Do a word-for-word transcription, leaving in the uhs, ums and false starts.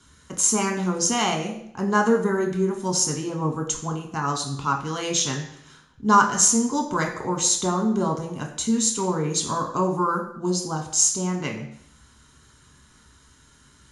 At San Jose, another very beautiful city of over twenty thousand population, not a single brick or stone building of two stories or over was left standing.